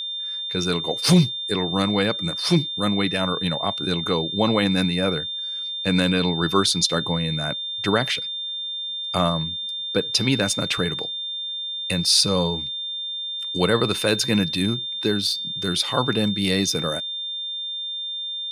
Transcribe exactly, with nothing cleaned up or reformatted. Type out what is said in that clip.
because it'll go, boom, it'll run way up and then boom, run way down, or, you know, up, it'll go one way and then the other, and then it'll reverse and start going in that direction. Um, but to me, that's not tradable. And so whatever the Fed's going to do, there's, there's Harvard M B As that are